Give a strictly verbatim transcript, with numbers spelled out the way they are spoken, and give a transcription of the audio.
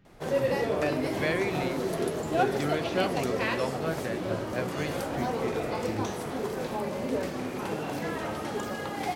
At the very least, the duration will be longer than the average treatment.